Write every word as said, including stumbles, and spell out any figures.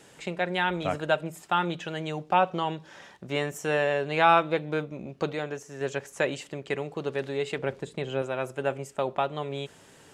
księgarniami, tak. z wydawnictwami, czy one nie upadną, więc no ja jakby podjąłem decyzję, że chcę iść w tym kierunku, dowiaduję się praktycznie, że zaraz wydawnictwa upadną i